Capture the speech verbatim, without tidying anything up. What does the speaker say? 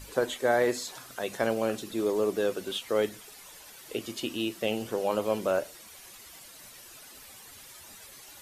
touch guys. I kind of wanted to do a little bit of a destroyed A T T E thing for one of them, but